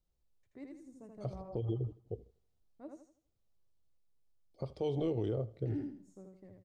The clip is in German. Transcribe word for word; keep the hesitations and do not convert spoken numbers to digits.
Spätestens seit er da achttausend war. Euro. Was? achttausend Euro, ja, kenne ich. Ist okay.